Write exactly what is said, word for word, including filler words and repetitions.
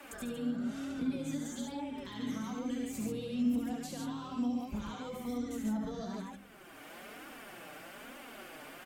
Lizard's leg and howlet's wing for a charm of powerful trouble.